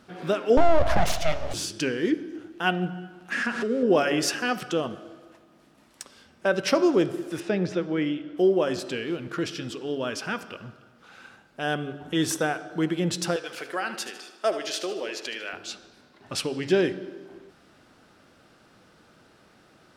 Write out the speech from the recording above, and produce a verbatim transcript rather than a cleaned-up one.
that all Christians do and ha- always have done. Uh, the trouble with the things that we always do and Christians always have done um, is that we begin to take them for granted. Oh, we just always do that. That's what we do.